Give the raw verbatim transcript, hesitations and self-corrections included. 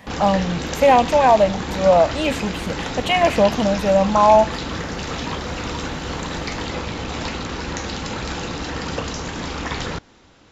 嗯非常重要的一个艺术品。那这个时候可能觉得猫。